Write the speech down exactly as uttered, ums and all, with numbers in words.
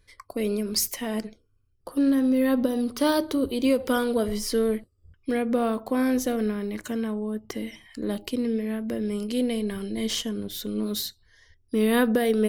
kwenye mstari. Kuna miraba mitatu iliyopangwa vizuri. Mraba wa kwanza unaonekana wote, lakini miraba mingine inaonesha nusu nusu. Miraba ime